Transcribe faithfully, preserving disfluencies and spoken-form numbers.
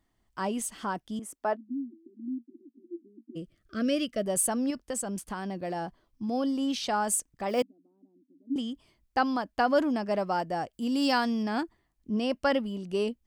ice ಹಾಕಿ ಸ್ಪರ್ಧೆಯ ಬೆಳ್ಳಿ ಪದಕ ವಿಜೇತೆ ಅಮೆರಿಕದ ಸಂಯುಕ್ತ ಸಂಸ್ಥಾನಗಳ ಮೋಲ್ಲಿ ಶಾಸ್ ಕಳೆದ ವಾರಾಂತ್ಯದಲ್ಲಿ ತಮ್ಮ ತವರು ನಗರವಾದ ಇಲಿನಾಯ್‌ನ ನೇಪರ್ವಿಲ್‌ಗೆ